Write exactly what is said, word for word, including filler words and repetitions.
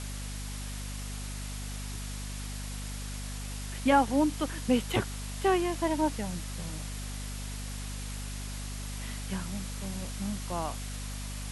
いや、ほんと、めちゃくちゃ癒されますよ、ほんと。いや、ほんと、なんか、